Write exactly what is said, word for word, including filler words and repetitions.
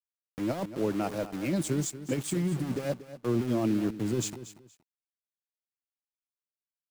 up or not have the answers, make sure you do that early on in your position.